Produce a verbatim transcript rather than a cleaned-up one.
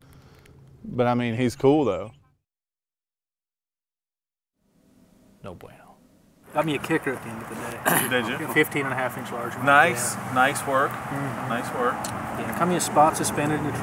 But I mean, he's cool though. No bueno. Got me a kicker at the end of the day. Did you? fifteen and a half inch large. Nice, yeah. Nice work. Mm-hmm. Nice work. Yeah, got me a spot suspended in the